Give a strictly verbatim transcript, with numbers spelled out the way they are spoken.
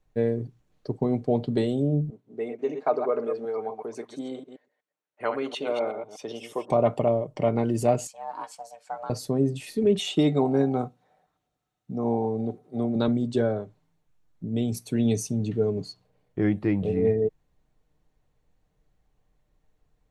Tocou em um ponto bem, bem delicado agora mesmo. É uma coisa que realmente, a, se a gente for parar para analisar, assim, essas informações dificilmente chegam, né, na, no, no, no- na mídia mainstream, assim, digamos. Eu entendi.